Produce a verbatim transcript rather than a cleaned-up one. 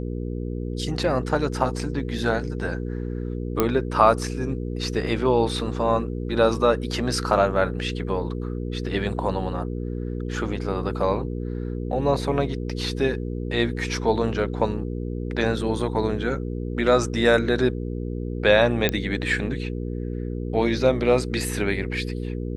İkinci Antalya tatili de güzeldi de böyle tatilin işte evi olsun falan biraz daha ikimiz karar vermiş gibi olduk. İşte evin konumuna. Şu villada da kalalım. Ondan sonra gittik işte ev küçük olunca konum denize uzak olunca biraz diğerleri beğenmedi gibi düşündük. O yüzden biraz biz tribe girmiştik.